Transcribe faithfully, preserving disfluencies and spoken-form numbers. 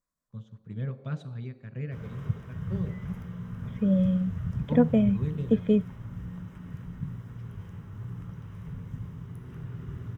con sus primeros pasos ahí a carrera, queriendo tocar todo. Sí, creo ¿Cómo te que duele es la difícil.